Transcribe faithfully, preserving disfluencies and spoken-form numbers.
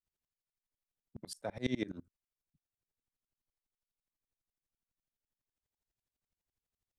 مستحيل.